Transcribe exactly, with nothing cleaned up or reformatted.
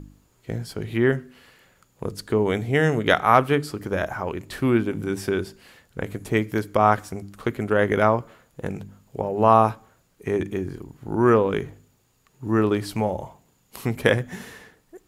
Okay, so here, let's go in here and we got objects. Look at that, how intuitive this is. And I can take this box and click and drag it out, and voila, it is really, really small. Okay,